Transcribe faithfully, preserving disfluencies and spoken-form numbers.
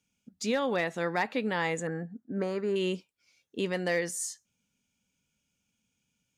deal with or recognize, and maybe even there's